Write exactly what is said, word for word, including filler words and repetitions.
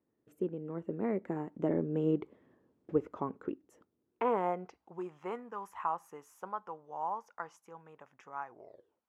seen in North America that are made with concrete. And within those houses, some of the walls are still made of drywall.